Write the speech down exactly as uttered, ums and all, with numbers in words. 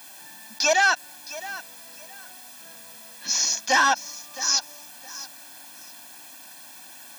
Get up! Get up! Get up! Stop! Stop!